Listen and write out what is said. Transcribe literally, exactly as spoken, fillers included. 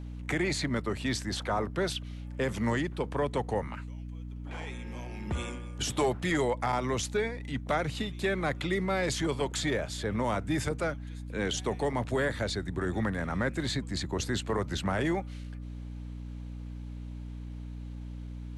κρίση συμμετοχή στις κάλπες ευνοεί το πρώτο κόμμα, στο οποίο άλλωστε υπάρχει και ένα κλίμα αισιοδοξίας, ενώ αντίθετα στο κόμμα που έχασε την προηγούμενη αναμέτρηση της εικοστής πρώτης Μαΐου